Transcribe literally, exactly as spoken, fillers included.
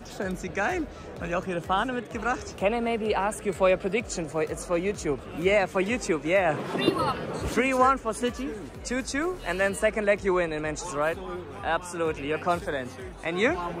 Schön, Sie geil. Haben Sie auch Ihre Fahne mitgebracht? Can I maybe ask you for your prediction? For it's for YouTube. Yeah, for YouTube. Yeah. three one. three one for City. two two, and then second leg you win in Manchester, right? Absolutely. You're confident. And you?